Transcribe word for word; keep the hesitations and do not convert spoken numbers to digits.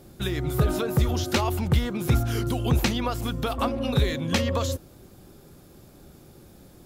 leben. Selbst wenn sie uns Strafen geben, siehst du uns niemals mit Beamten reden. Lieber